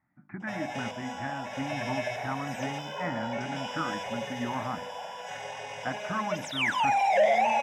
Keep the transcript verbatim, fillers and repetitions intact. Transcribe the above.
Today's message has been both challenging and an encouragement to your heart. At Curwensville Christian